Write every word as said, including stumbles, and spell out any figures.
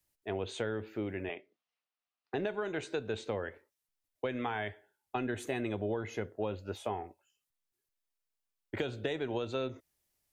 and was served food and ate. I never understood this story when my understanding of worship was the songs. Because David was a